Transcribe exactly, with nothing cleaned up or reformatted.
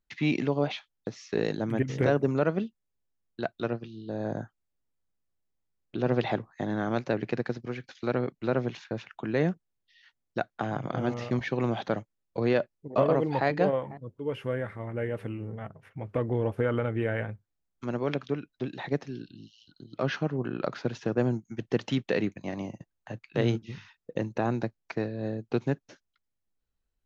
في لغة وحشة، بس لما جدا. تستخدم لارافيل، لا لارافيل، لارافيل حلو يعني. أنا عملت قبل كده كذا بروجكت في لارافيل لارافيل في, في الكلية. لا عملت فيهم آه، شغل محترم، وهي أقرب لارافيل حاجة. مطلوبة مطلوبة شوية حواليا في ال- في المنطقة الجغرافية اللي أنا فيها يعني. ما أنا بقول لك، دول دول الحاجات ال- الأشهر والأكثر استخداما بالترتيب تقريبا يعني. هتلاقي مم. أنت عندك آه، دوت نت،